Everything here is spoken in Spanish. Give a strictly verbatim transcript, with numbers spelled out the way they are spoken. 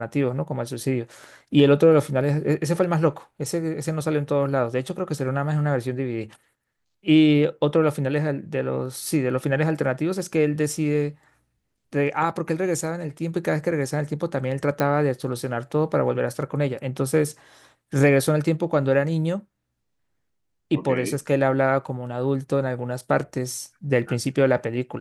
alternativos, ¿no? Como el suicidio. Y el otro de los finales, e- ese fue el más loco. Ese, ese no salió en todos lados. De hecho, creo que salió nada más en una versión D V D. Y otro de los finales al- de los, sí, de los finales alternativos es que él decide, re- ah, porque él regresaba en el tiempo y cada vez que regresaba en el tiempo también él trataba de solucionar todo para volver a estar con ella. Entonces, regresó en el tiempo cuando era niño y Ok. por eso es que él hablaba como un adulto en algunas partes del principio de la película.